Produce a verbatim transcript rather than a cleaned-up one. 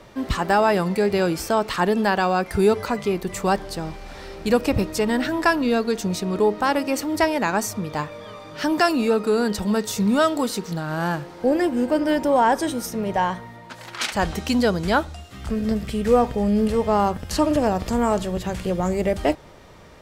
바다와 연결되어 있어 다른 나라와 교역하기에도 좋았죠. 이렇게 백제는 한강 유역을 중심으로 빠르게 성장해 나갔습니다. 한강 유역은 정말 중요한 곳이구나. 오늘 물건들도 아주 좋습니다. 자, 느낀 점은요? 아무튼 비루하고 온조가 성조가 나타나가지고 자기의 왕위를 뺏